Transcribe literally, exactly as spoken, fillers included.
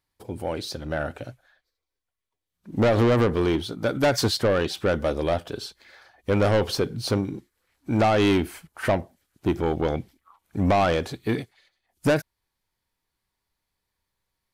voice in America. Well, whoever believes it, that, that's a story spread by the leftists in the hopes that some naive Trump people will buy it. it that's